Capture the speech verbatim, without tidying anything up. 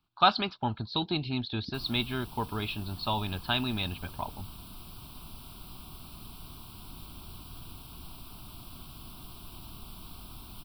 Classmates form consulting teams to assist major corporations in solving a timely management problem.